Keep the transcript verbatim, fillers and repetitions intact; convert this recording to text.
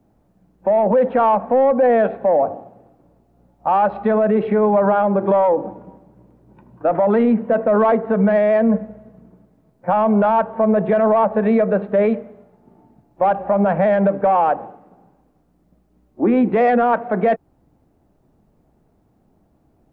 for which our forebears fought, are still at issue around the globe. The belief that the rights of man come not from the generosity of the state, but from the hand of God. We dare not forget